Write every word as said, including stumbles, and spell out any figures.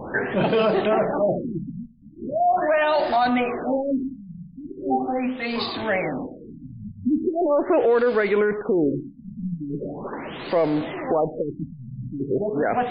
Well, on the end, these syringe. You can also order regular too from blood. Yeah.